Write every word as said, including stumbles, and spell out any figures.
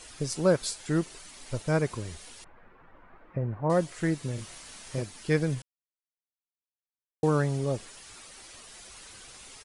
His lips drooped pathetically, and hard treatment had given him a worrying look.